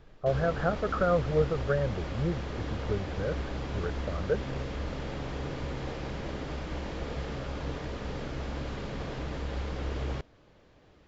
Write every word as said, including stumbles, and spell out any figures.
"I'll have half a crown's worth of brandy, neat, if you please, miss," he responded.